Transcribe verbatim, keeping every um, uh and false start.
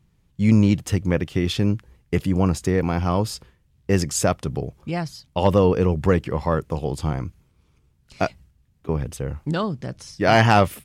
you need to take medication if you want to stay at my house is acceptable. Yes. Although it'll break your heart the whole time. Uh, go ahead, Sarah. No, that's... Yeah, I have